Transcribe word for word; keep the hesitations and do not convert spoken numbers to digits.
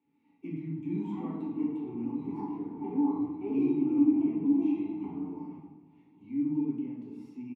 If you do start to get to know his character, he will begin to change your life. You will begin to see